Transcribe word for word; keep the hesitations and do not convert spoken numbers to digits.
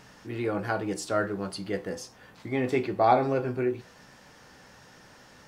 video on how to get started once you get this. You're going to take your bottom lip and put it